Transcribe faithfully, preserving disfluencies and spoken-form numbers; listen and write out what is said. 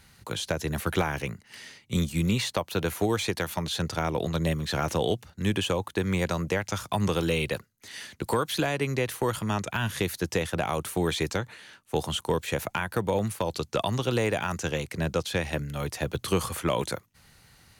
staat in een verklaring. In juni stapte de voorzitter van de Centrale Ondernemingsraad al op, nu dus ook de meer dan dertig andere leden. De korpsleiding deed vorige maand aangifte tegen de oud-voorzitter. Volgens korpschef Akerboom valt het de andere leden aan te rekenen dat ze hem nooit hebben teruggefloten.